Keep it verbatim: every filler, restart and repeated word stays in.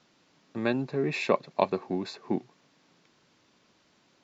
A mandatory shot of the Who's Who.